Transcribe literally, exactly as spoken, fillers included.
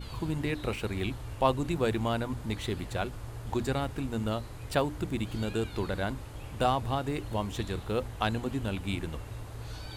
നെഹ്റുവിൻ്റെ ട്രഷറിയിൽ പകുതി വരുമാനം നിക്ഷേപിച്ചാൽ ഗുജറാത്തിൽ നിന്ന് ചൗത്ത് പിരിക്കുന്നത് തുടരാൻ ദാഭാദെ വംശജർക്ക് അനുമതി നൽകിയിരുന്നു.